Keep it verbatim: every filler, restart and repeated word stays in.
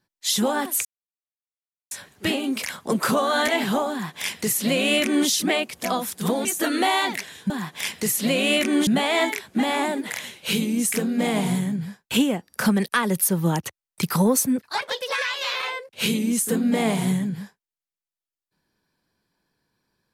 Schwarz, pink und keine Haar. Das Leben schmeckt oft, wo's der Man. Das Leben, Man, Man, he's the Man. Hier kommen alle zu Wort. Die Großen und die Kleinen. He's the Man.